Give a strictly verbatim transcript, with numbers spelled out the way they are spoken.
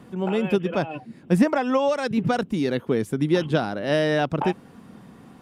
Il momento di par- mi sembra l'ora di partire questa, di viaggiare. È a partire